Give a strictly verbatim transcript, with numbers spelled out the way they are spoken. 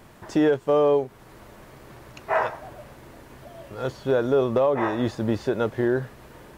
T F O. That's that little doggy that used to be sitting up here.